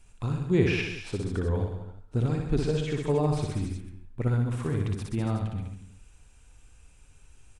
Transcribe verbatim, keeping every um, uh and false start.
I wish, said the girl, that I possessed your philosophy, but I am afraid it's beyond me.